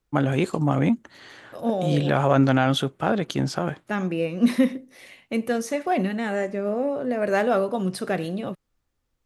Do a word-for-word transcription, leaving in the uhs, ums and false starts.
Malos hijos, más bien. Y los O abandonaron sus padres, quién sabe. también. Entonces, bueno, nada, yo la verdad lo hago con mucho cariño.